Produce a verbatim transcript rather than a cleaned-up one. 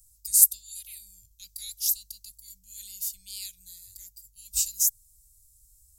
историю, а как что-то такое более эфемерное, как общество.